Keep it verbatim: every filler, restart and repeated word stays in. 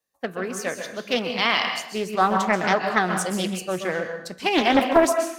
of research looking at these long-term outcomes and the exposure to pain. And of course,